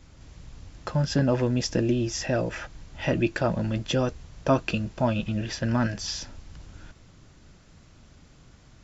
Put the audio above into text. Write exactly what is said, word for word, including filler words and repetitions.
concerns over Mister Lee's health had become a major talking point in recent months